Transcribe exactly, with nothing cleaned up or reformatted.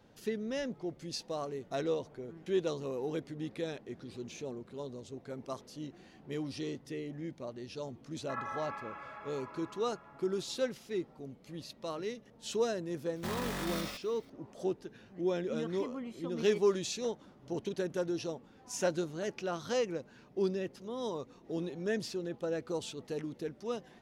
Fait même qu'on puisse parler, alors que tu es dans, aux Républicains, et que je ne suis en l'occurrence dans aucun parti, mais où j'ai été élu par des gens plus à droite euh, que toi, que le seul fait qu'on puisse parler soit un événement ou un choc ou, prote- ou un, une, un, révolution, une révolution pour tout un tas de gens. Ça devrait être la règle. Honnêtement, on est, même si on n'est pas d'accord sur tel ou tel point,